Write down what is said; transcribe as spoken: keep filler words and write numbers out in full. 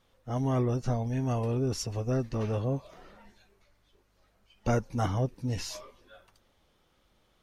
اما البته تمامی موارد استفاده از دادهها بدنهاد نیست.